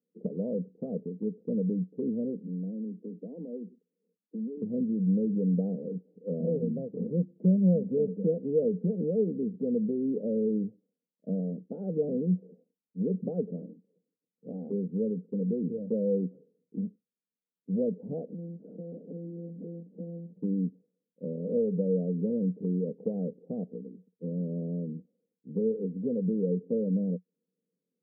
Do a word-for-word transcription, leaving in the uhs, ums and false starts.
It's a large project. It's going to be two hundred ninety-six, almost three hundred million dollars. Um, oh, that's just Trenton Road. Just Trenton Road. Trenton Road is going to be a uh, five lanes with bike lanes. Wow. Is what it's going to be. Yeah. So what's happening currently is they're going to, uh, or they are going to acquire property, and there is going to be a fair amount of